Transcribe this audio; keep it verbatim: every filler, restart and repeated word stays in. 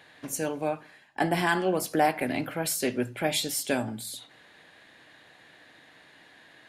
and silver, and the handle was black and encrusted with precious stones.